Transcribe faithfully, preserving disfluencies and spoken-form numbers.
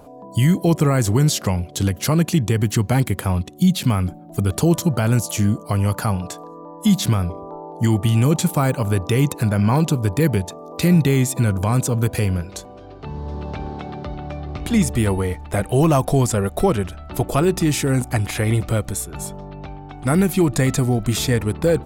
You authorize Winstrong to electronically debit your bank account each month for the total balance due on your account. Each month, you will be notified of the date and the amount of the debit ten days in advance of the payment. Please be aware that all our calls are recorded for quality assurance and training purposes. None of your data will be shared with third